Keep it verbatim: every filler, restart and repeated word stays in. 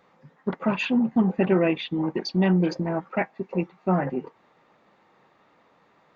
The Prussian Confederation with its members now practically divided.